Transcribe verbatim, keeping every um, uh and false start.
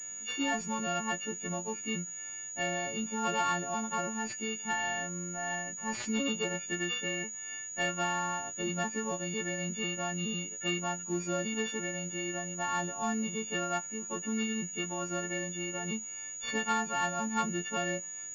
احتیاج مانده هاتون که ما گفتیم اینطور الان قرار هست که تصمیمی گرفته بشه و قیمت واقعی برنج ایرانی قیمت گذاری بشه برنج ایرانی و الان میگه که وقتی خودتون میدونید که بازار برنج ایرانی چقدر الان هم دچار